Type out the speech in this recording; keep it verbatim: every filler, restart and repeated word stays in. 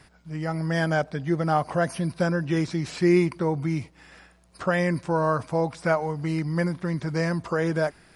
the young men at the Juvenile Correction Center, J C C. They'll be praying for our folks that will be ministering to them. Pray that